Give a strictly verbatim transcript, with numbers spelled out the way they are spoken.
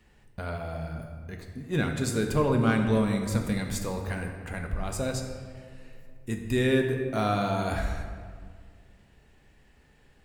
uh, you know, just a totally mind-blowing, something I'm still kind of trying to process. It did, uh,